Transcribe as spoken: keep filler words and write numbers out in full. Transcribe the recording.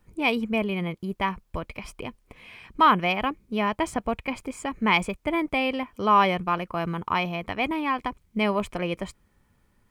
ja Ihmeellinen Itä-podcastia. Mä oon Veera, ja tässä podcastissa mä esittelen teille laajan valikoiman aiheita Venäjältä, Neuvostoliitosta